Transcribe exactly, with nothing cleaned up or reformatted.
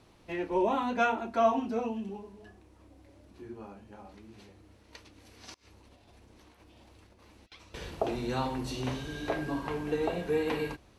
一個話家講到我，對吧？有你要寂寞離別。